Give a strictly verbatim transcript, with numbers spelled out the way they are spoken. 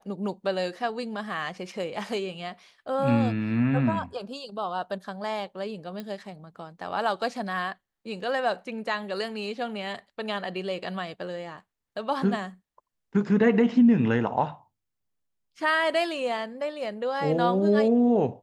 หนุกๆไปเลยแค่วิ่งมาหาเฉยๆอะไรอย่างเงี้ยเอออืแล้วก็อมย่างที่หญิงบอกอะเป็นครั้งแรกแล้วหญิงก็ไม่เคยแข่งมาก่อนแต่ว่าเราก็ชนะหญิงก็เลยแบบจริงจังกับเรื่องนี้ช่วงเนี้ยเป็นงานอดิเรกอันใหม่ไปเลยอะแล้วบอลคือน่ะ คือคือได้ได้ที่หนึ่งเลยเหรอใช่ได้เหรียญได้เหรียญด้วยโอ้น้องเพิ่งอายุ